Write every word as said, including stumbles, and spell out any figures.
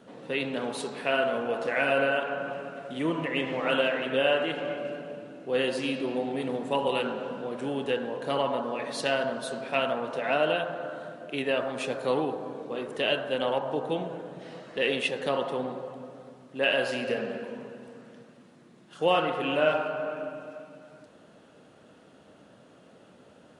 فإنه سبحانه وتعالى ينعم على عباده ويزيدهم منه فضلا وجودا وكرما وإحسانا سبحانه وتعالى إذا هم شكروه، وإذ تأذن ربكم لئن شكرتم لأزيدنكم. إخواني في الله،